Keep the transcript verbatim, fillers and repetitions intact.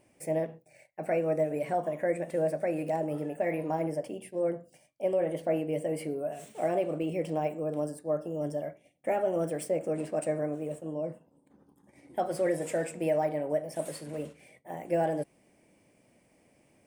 in it. I pray, Lord, that it'll be a help and encouragement to us. I pray you guide me and give me clarity of mind as I teach, Lord. And, Lord, I just pray you be with those who uh, are unable to be here tonight, Lord, the ones that's working, the ones that are traveling, the ones that are sick. Lord, just watch over them and be with them, Lord. Help us, Lord, as a church to be a light and a witness. Help us as we uh, go out in the